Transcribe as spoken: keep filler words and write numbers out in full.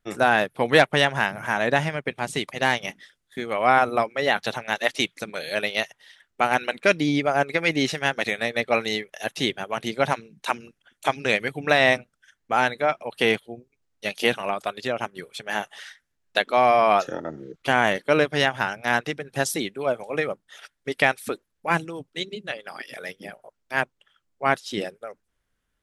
ได้ผมอยากพยายามหาหารายได้ให้มันเป็นพาสซีฟให้ได้ไงคือแบบว่าเราไม่อยากจะทำงานแอคทีฟเสมออะไรเงี้ยบางอันมันก็ดีบางอันก็ไม่ดีใช่ไหมหมายถึงในในกรณีแอคทีฟอะบางทีก็ทำทำทำเหนื่อยไม่คุ้มแรงบางอันก็โอเคคุ้มอย่างเคสของเราตอนนี้ที่เราทำอยู่ใช่ไหมฮะแต่ก็ใช่ใช่ก็เลยพยายามหางานที่เป็นแพสซีฟด้วยผมก็เลยแบบมีการฝึกวาดรูปนิดนิดหน่อยหน่อยๆอะไรเงี้ยแบบวาดวาดเขียนแบบ